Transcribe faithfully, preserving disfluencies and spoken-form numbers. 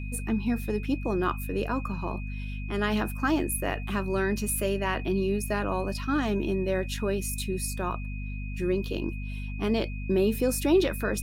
I'm here for the people, not for the alcohol. And I have clients that have learned to say that and use that all the time in their choice to stop drinking. And it may feel strange at first.